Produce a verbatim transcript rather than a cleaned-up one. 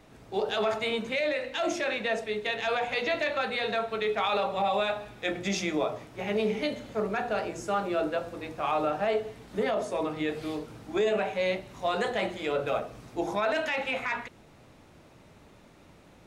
ووقتی این تیل او شری دست بید کرد او حجت که دیل دب خودی تعالی بهوا ابدیجی و یعنی هند حرمت انسان یال دب خودی تعالی های نه افصانهیتو و رح خالقه کی یاد داد و خالقه کی حق